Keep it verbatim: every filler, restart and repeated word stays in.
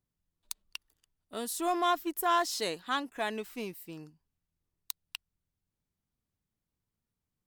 Nsoromma fitaa hyɛ hankra no mfimfini.